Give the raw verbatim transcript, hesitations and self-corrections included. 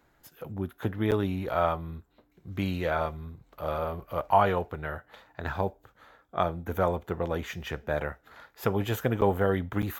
would could really um, be um, uh, an eye-opener and help um, develop the relationship better. So we're just going to go very briefly